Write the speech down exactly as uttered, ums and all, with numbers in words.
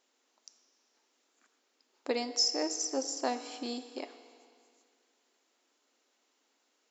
принцесса софия